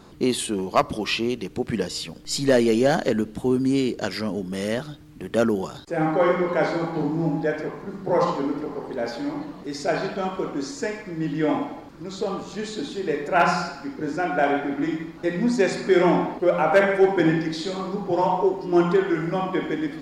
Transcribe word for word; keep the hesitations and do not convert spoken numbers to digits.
et se rapprocher des populations. Sila Yaya est le premier adjoint au maire de Daloa. C'est encore une occasion pour nous d'être plus proches de notre population. Il s'agit donc de cinq millions. Nous sommes juste sur les traces du président de la République et nous espérons qu'avec vos bénédictions, nous pourrons augmenter le nombre de bénéficiaires.